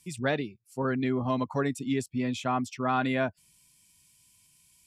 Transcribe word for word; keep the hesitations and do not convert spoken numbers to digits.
he's ready for a new home. According to E S P N, Shams Charania